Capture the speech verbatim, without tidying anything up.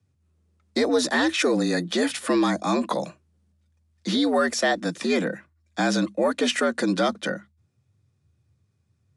It was actually a gift from my uncle. He works at the theater as an orchestra conductor.